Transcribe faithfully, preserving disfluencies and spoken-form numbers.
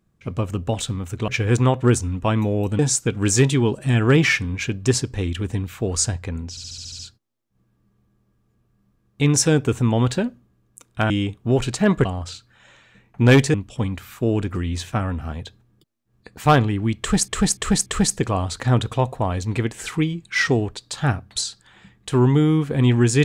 above the bottom of the glacier has not risen by more than this, that residual aeration should dissipate within four seconds. Insert the thermometer at the water temperature glass, noted zero point four degrees Fahrenheit. Finally, we twist, twist, twist, twist the glass counterclockwise and give it three short taps to remove any residual